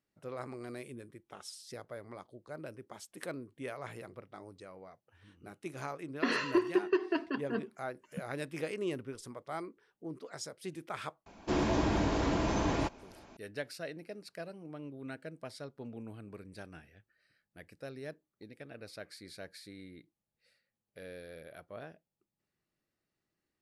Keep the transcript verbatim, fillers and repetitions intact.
adalah mengenai identitas siapa yang melakukan dan dipastikan dialah yang bertanggung jawab. Nah, tiga hal inilah sebenarnya yang uh, hanya tiga ini yang diberi kesempatan untuk eksepsi di tahap. Ya, jaksa ini kan sekarang menggunakan pasal pembunuhan berencana ya. Nah, kita lihat ini kan ada saksi-saksi eh, apa